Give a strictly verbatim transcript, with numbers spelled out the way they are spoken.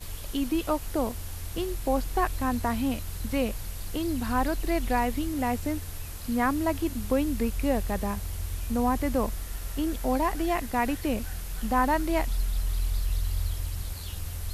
ᱤᱫᱤ ᱚᱠᱛᱚ ᱤᱧ ᱯᱚᱥᱛᱟᱜ ᱠᱟᱱ ᱛᱟᱦᱮᱸ ᱡᱮ ᱤᱧ ᱵᱷᱟᱨᱚᱛ ᱨᱮ ᱰᱨᱟᱭᱵᱷᱤᱝ ᱞᱟᱭᱥᱮᱱᱥ ᱧᱟᱢ ᱞᱟᱹᱜᱤᱫ ᱵᱟᱹᱧ ᱨᱤᱠᱟᱹ ᱟᱠᱟᱫᱟ ᱾ ᱱᱚᱣᱟ ᱛᱮᱫᱚ ᱤᱧ ᱚᱲᱟᱜ ᱨᱮᱭᱟᱜ ᱜᱟᱹᱰᱤᱛᱮ ᱫᱟᱬᱟᱱ ᱨᱮᱭᱟᱜ